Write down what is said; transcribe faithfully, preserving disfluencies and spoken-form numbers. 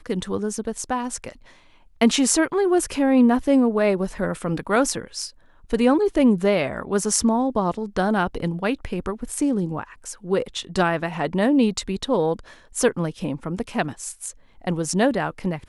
into Elizabeth's basket, and she certainly was carrying nothing away with her from the grocer's, for the only thing there was a small bottle done up in white paper with sealing wax, which, Diva had no need to be told, certainly came from the chemist's, and was no doubt connected